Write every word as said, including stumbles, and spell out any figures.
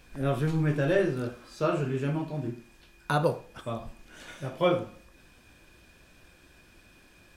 Alors je vais vous mettre à l'aise, ça je ne l'ai jamais entendu. Ah bon? Enfin, la preuve.